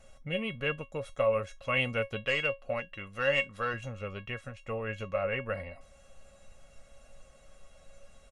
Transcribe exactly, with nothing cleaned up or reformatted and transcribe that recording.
Many biblical scholars claim that the data point to variant versions of the different stories about Abraham.